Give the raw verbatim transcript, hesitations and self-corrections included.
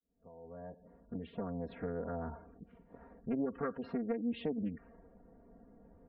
all that. I'm just showing this for uh, video purposes that you should be